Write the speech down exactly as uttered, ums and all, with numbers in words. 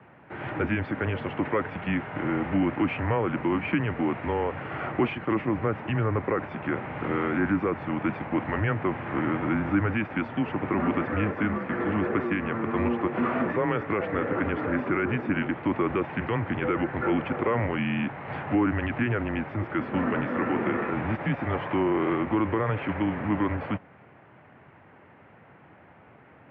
Надеемся, конечно, что практики будет очень мало, либо вообще не будет, но очень хорошо знать именно на практике реализацию вот этих вот моментов, взаимодействие с службой работать, медицинских, службы спасения, потому что самое страшное, это, конечно, если родители или кто-то отдаст ребенка, не дай бог он получит травму, и вовремя ни тренер, ни медицинская служба не сработает. Действительно, что город Барановичи был выбран не случайно.